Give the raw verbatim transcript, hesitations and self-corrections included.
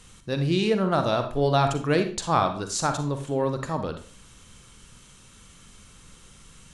Then he and another pulled out a great tub that sat on the floor of the cupboard.